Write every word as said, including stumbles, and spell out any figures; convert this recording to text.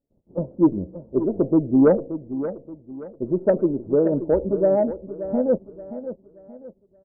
Excuse me. Is this a big deal? Is this something that's very important to God? Tennis. Tennis. Tennis.